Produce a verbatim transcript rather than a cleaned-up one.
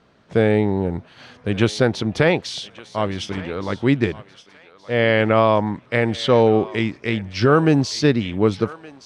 thing, and they just sent some tanks, obviously, like we did. And um, and so a, a German city was the